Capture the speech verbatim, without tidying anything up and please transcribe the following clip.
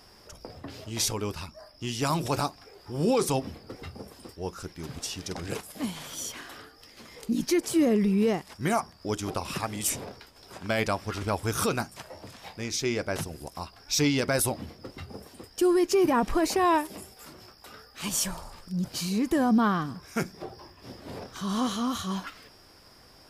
你收留他，你养活他，我走，我可丢不起这个人。哎呀，你这倔驴！明儿我就到哈密去，买张火车票回河南，恁谁也别送我啊，谁也别送。就为这点破事儿？哎呦，你值得吗？哼！好好好好。